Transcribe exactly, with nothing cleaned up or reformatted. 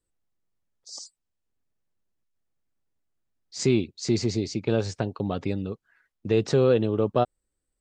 Sí, sí, sí, sí, sí que las están combatiendo. De hecho, en Europa